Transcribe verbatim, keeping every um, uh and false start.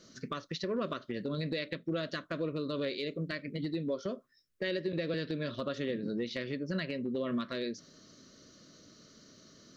আজকে পাঁচ পৃষ্ঠা পড়বো পাঁচ পৃষ্ঠা, তোমার কিন্তু একটা পুরো চ্যাপ্টার পড়ে ফেলতে হবে এরকম টার্গেট নিয়ে যদি তুমি বসো তাহলে তুমি দেখো যে তুমি হতাশ হয়ে যাচ্ছ, যে শেষ হইতেছে না, কিন্তু তোমার মাথা